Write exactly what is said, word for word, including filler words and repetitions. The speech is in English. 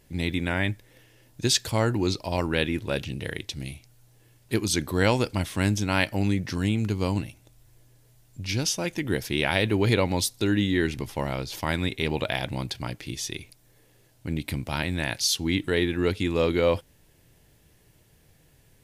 eighty-nine, this card was already legendary to me. It was a grail that my friends and I only dreamed of owning. Just like the Griffey, I had to wait almost thirty years before I was finally able to add one to my P C. When you combine that sweet rated rookie logo